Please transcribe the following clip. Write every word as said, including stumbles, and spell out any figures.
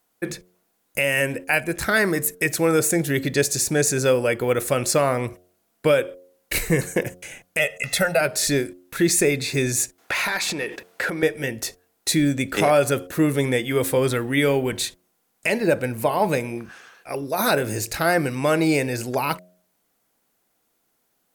And at the time, it's it's one of those things where you could just dismiss as, oh, like, what a fun song. But it, it turned out to presage his passionate commitment to the cause yeah. of proving that U F Os are real, which ended up involving a lot of his time and money and his lock